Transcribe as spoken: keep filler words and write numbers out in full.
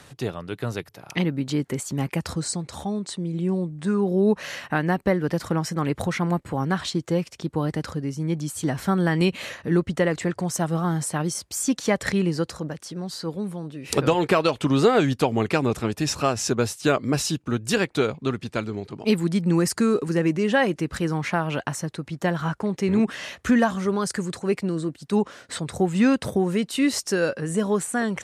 terrain de quinze hectares. Et le budget est estimé à quatre cent trente millions d'euros. Un appel doit être lancé dans les prochains mois pour un architecte qui pourrait être désigné d'ici la fin de l'année. L'hôpital actuel conservera un service psychiatrie. Les autres bâtiments seront vendus. Dans le quart d'heure toulousain, à huit heures moins le quart, notre invité sera Sébastien Massip, le directeur de l'hôpital de Montauban. Et vous dites-nous, est-ce que vous avez déjà été pris en charge à cet hôpital ? Racontez-nous. Mmh. Plus largement, est-ce que vous trouvez que nos hôpitaux sont trop vieux, trop vétustes ? zéro cinq